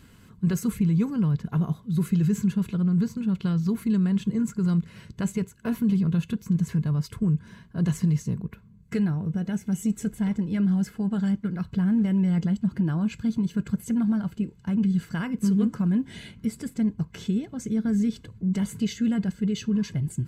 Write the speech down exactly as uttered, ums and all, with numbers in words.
Und dass so viele junge Leute, aber auch so viele Wissenschaftlerinnen und Wissenschaftler, so viele Menschen insgesamt das jetzt öffentlich unterstützen, dass wir da was tun, das finde ich sehr gut. Genau, über das, was Sie zurzeit in Ihrem Haus vorbereiten und auch planen, werden wir ja gleich noch genauer sprechen. Ich würde trotzdem noch mal auf die eigentliche Frage zurückkommen. Mhm. Ist es denn okay aus Ihrer Sicht, dass die Schüler dafür die Schule schwänzen?